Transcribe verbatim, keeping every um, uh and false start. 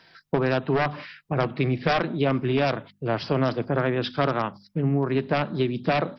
Oberatúa para optimizar y ampliar las zonas de carga y descarga en Murrieta y evitar